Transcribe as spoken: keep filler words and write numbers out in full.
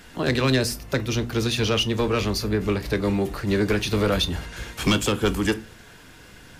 No, Jagiellonia jest w tak dużym kryzysie, że aż nie wyobrażam sobie, by Lech tego mógł nie wygrać i to wyraźnie. W meczach dwudziestego